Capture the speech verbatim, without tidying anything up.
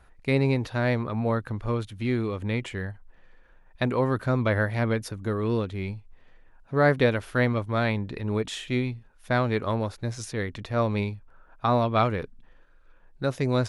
gaining in time a more composed view of nature, and overcome by her habits of garrulity, arrived at a frame of mind in which she found it almost necessary to tell me all about it, nothing less